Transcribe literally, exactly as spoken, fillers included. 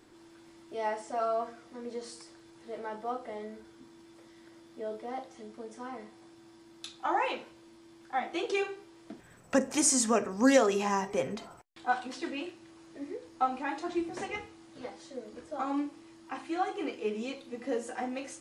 Yeah, so let me just put it in my book and you'll get ten points higher. All right. All right, thank you. But this is what really happened. Uh, Mister B? Mm-hmm. Um, can I talk to you for a second? Yeah, sure. What's up? Um, I feel like an idiot because I mixed